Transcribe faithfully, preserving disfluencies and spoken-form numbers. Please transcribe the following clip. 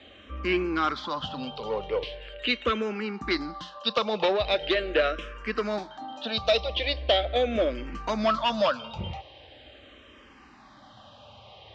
Ingar sosong todo. Kita mau mimpin, kita mau bawa agenda, kita mau cerita itu cerita, omong, omon-omon.